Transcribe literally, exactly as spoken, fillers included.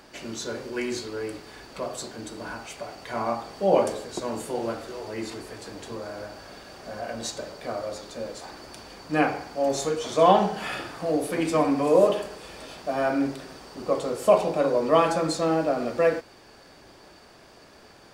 And so it will easily collapse up into the hatchback car, or if it's on full length it will easily fit into a, uh, an estate car as it is. Now, all switches on, all feet on board. Um, we've got a throttle pedal on the right hand side and a brake